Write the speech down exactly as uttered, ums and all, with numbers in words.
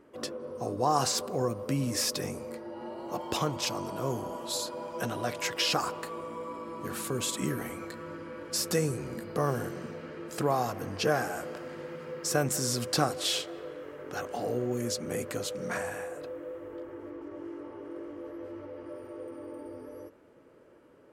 A wasp or a bee sting, a punch on the nose, an electric shock, your first earring, sting, burn, throb and jab, senses of touch that always make us mad.